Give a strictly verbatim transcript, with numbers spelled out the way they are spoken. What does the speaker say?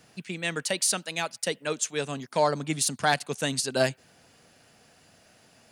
E P member, take something out to take notes with on your card. I'm going to give you some practical things today.